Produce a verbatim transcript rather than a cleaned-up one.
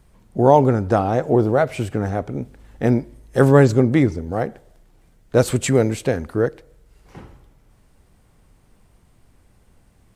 we're all going to die, or the rapture is going to happen, and everybody's going to be with him, right? That's what you understand, correct?